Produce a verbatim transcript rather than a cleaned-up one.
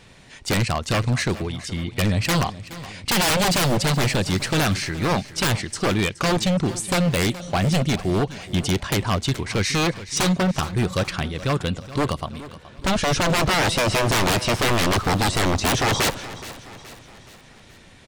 减少交通事故以及人员伤亡。这个研究项目将会涉及车辆使用、驾驶策略、高精度三维环境地图以及配套基础设施、相关法律和产业标准等多个方面。当时双方都有信心，在为期三年的合作项目结束后，